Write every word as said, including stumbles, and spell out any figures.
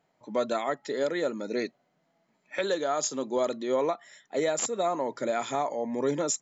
kubadda cagta ee Real Madrid xilligaasna Guardiola ayaa sidaan oo kale ahaa oo Mourinho